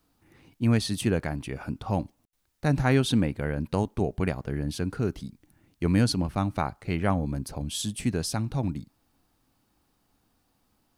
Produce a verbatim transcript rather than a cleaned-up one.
因为失去了感觉很痛，但它又是每个人都躲不了的人生课题。有没有什么方法可以让我们从失去的伤痛里